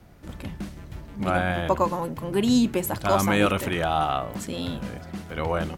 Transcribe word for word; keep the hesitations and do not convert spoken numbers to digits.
¿Por qué? Bueno, un poco con, con gripe, esas estaba cosas. Estaba medio ¿viste? resfriado. Sí. Pero bueno.